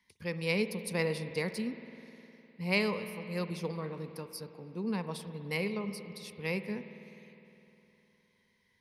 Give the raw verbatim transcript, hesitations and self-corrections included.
premier tot tweeduizend dertien. Heel, ik vond het heel bijzonder dat ik dat uh, kon doen. Hij was toen in Nederland om te spreken.